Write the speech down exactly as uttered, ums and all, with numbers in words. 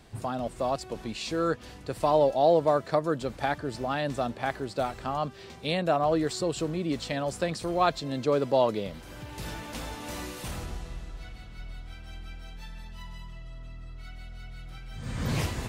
Final thoughts, but be sure to follow all of our coverage of Packers Lions on Packers dot com and on all your social media channels. Thanks for watching. Enjoy the ball game.